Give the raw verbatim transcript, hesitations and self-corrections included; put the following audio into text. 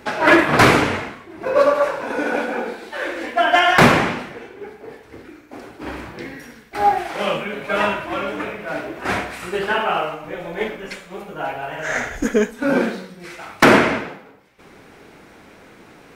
Não deixar pra ver o momento desse fruto da galera.